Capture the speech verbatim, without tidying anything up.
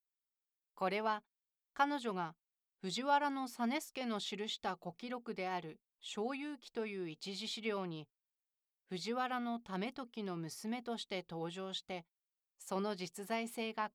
これは彼女が藤原実資の記した古記録である正勇記という一次資料に藤原為時の娘として登場して、その実在性が